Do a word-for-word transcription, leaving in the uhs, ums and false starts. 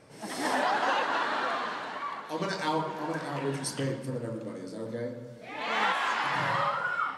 I'm gonna out. I'm gonna out Richard Speight in front of everybody. Is that okay?